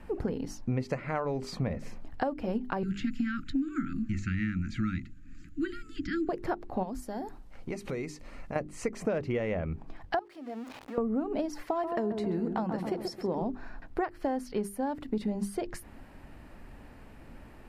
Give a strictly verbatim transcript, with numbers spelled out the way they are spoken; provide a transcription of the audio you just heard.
Please. Mister Harold Smith. OK, are you checking out tomorrow? Yes, I am, that's right. Will you need a wake-up call, sir? Yes, please. At six thirty a m OK, then. Your room is five oh two on the fifth floor. Breakfast is served between six...